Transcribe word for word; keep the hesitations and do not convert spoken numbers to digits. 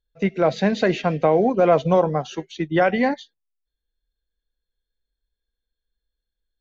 Article cent seixanta-u de les normes subsidiàries